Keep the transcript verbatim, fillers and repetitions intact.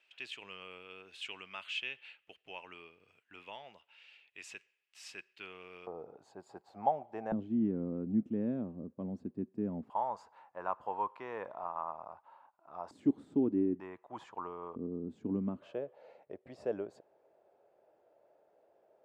acheter sur le, sur le marché pour pouvoir le, le vendre. Et cette, cette, euh, cette, cette manque d'énergie euh, nucléaire pendant cet été en France, elle a provoqué à, à sursaut des, des coûts sur le, euh, sur le marché. Et puis c'est le...